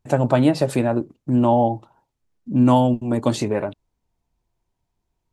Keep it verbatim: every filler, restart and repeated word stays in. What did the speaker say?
esta compañía si al final no, no me consideran?